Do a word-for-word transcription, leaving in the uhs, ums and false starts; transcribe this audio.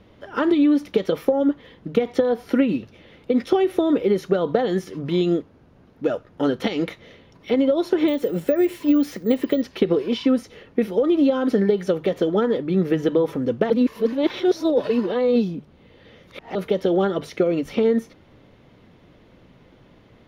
Underused getter form, getter three. In toy form, it is well balanced, being, well, on a tank, and it also has very few significant kibble issues, with only the arms and legs of getter one being visible from the back, of getter one obscuring its hands,